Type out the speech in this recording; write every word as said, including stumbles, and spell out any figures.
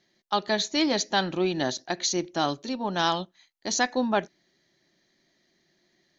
El castell està en ruïnes excepte el tribunal, que s'ha convertit